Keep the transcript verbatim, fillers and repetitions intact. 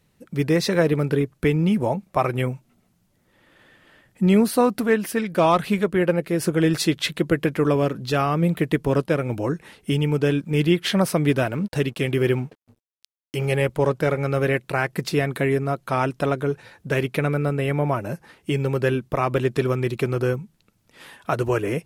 വിദേശകാര്യമന്ത്രി Penny Wong പറഞ്ഞു. New south വെയിൽസിൽ ഗാർഹിക പീഡന കേസുകളിൽ ശിക്ഷിക്കപ്പെട്ടിട്ടുള്ളവർ ജാമ്യം കിട്ടി പുറത്തിറങ്ങുമ്പോൾ ഇനി മുതൽ നിരീക്ഷണ സംവിധാനം ധരിക്കേണ്ടിവരും. ഇങ്ങനെ പുറത്തിറങ്ങുന്നവരെ ട്രാക്ക് ചെയ്യാൻ കഴിയുന്ന കാൽത്തളകൾ ധരിക്കണമെന്ന നിയമമാണ് ഇന്നു മുതൽ പ്രാബല്യത്തിൽ വന്നിരിക്കുന്നത്. അതുപോലെ